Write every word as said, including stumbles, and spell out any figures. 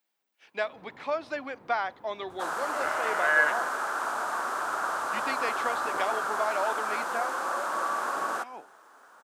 Now, because they went back on their word, what does that say about their heart? Do you think they trust that God will provide all their needs now?